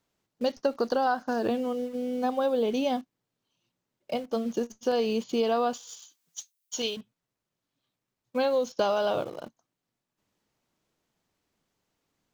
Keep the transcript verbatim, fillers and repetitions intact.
me tocó trabajar en una mueblería. Entonces ahí sí era bas... Sí, me gustaba la verdad.